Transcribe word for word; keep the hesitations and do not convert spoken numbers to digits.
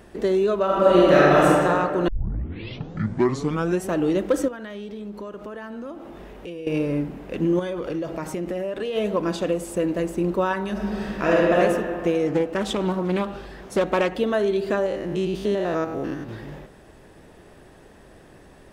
Te digo, vamos a estar con el personal de salud y después se van a ir incorporando eh, nuevo, los pacientes de riesgo, mayores de sesenta y cinco años. A ver, para eso te detallo más o menos, o sea, ¿para quién va dirigida, dirigida la vacuna?